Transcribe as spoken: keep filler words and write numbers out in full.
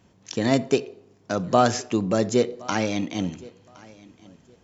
can I take a bus to Budget I N N